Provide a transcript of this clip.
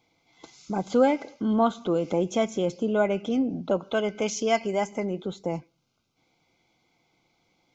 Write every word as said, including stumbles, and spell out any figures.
Batzuek moztu eta itsatsi estiloarekin doktore tesiak idazten dituzte.